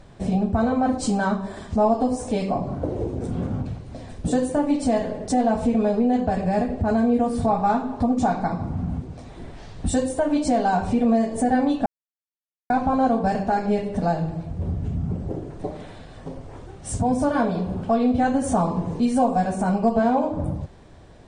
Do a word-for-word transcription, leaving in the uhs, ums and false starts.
Film pana Marcina Małotowskiego. Przedstawiciela firmy Wienerberger pana Mirosława Tomczaka. Przedstawiciela firmy Ceramika pana Roberta Giertle. Sponsorami olimpiady są Isover Saint-Gobain,